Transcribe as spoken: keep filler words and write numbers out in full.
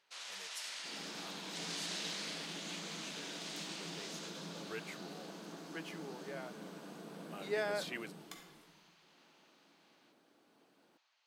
and it's um, ritual. Ritual, yeah. Uh, yeah. Because she was